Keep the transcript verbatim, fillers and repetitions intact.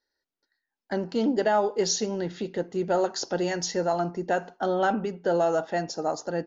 En quin grau és significativa l'experiència de l'entitat en l'àmbit de la defensa dels drets